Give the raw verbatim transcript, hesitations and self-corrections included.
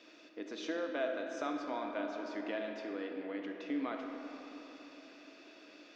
It's a sure bet that some small investors who get in too late and wager too much